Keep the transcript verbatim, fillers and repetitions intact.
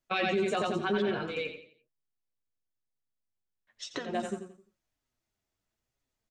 weil die uns ja auch zum Handeln anregen. Stimmt. Das